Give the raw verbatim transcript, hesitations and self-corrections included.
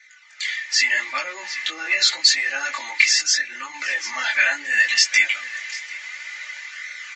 Sin embargo, todavía es considerada como quizás el nombre más grande del estilo.